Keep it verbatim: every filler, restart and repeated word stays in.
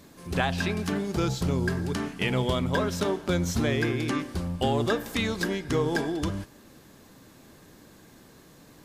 Dashing through the snow in a one-horse open sleigh, o'er the fields we go.